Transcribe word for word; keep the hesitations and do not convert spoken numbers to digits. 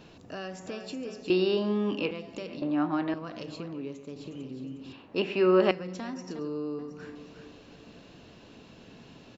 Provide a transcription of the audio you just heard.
A statue is being erected in your honor. What action would your statue be doing? If you have a chance to